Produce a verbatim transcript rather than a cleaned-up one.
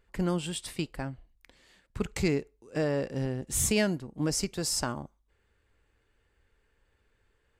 que não justifica. Porque, uh, uh, sendo uma situação